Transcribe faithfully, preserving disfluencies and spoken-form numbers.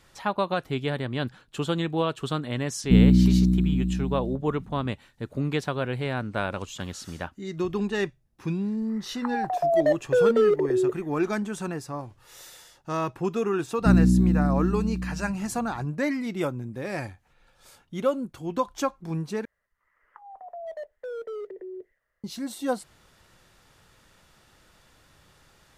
사과가 되게 하려면 조선일보와 조선 엔에스의 씨씨티비 유출과 오보를 포함해 공개 사과를 해야 한다라고 주장했습니다. 이 노동자의 분신을 두고 조선일보에서 그리고 월간조선에서 어, 보도를 쏟아냈습니다. 언론이 가장 해서는 안 될 일이었는데 이런 도덕적 문제를 실수였.